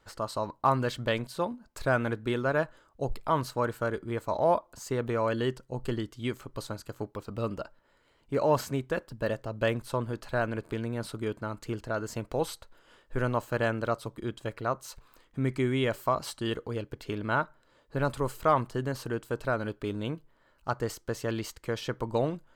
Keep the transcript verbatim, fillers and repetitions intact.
Stas av Anders Bengtsson, tränarutbildare och ansvarig för U E F A, C B A Elit och Elite Youth på Svenska Fotbollförbundet. I avsnittet berättar Bengtsson hur tränarutbildningen såg ut när han tillträdde sin post, hur den har förändrats och utvecklats, hur mycket UEFA styr och hjälper till med, hur han tror framtiden ser ut för tränarutbildning, att det är specialistkurser på gång